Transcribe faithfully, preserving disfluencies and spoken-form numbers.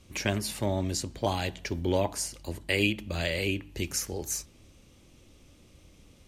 Transform is applied to blocks of eight by eight pixels.